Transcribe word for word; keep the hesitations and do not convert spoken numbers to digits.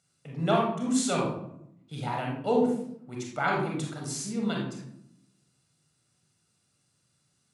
and not do so. He had an oath which bound him to concealment.